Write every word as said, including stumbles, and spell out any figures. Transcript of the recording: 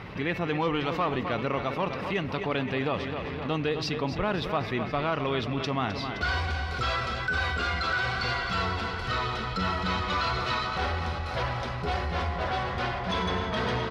Gentileza de Muebles La Fábrica, de Rocafort ciento cuarenta y dos, donde si comprar es fácil, pagarlo es mucho más.